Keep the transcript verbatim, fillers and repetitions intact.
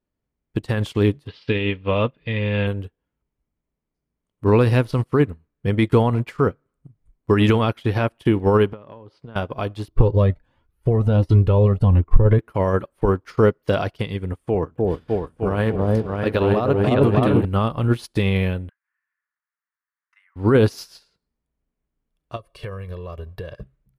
potentially to save up and really have some freedom. Maybe go on a trip where you don't actually have to worry about, oh snap, I just put like four thousand dollars on a credit card for a trip that I can't even afford. afford, afford right? right, right. Like a right, lot of right, people right, do right. not understand the risks of carrying a lot of debt.